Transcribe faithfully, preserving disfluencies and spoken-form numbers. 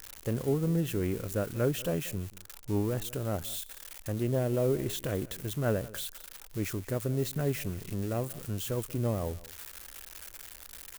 then all the misery of that low station will rest on us, and in our low estate as Meleks we shall govern this nation in love and self-denial.